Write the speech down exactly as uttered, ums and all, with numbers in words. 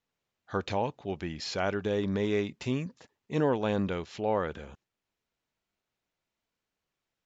Her talk will be Saturday, May eighteenth in Orlando, Florida.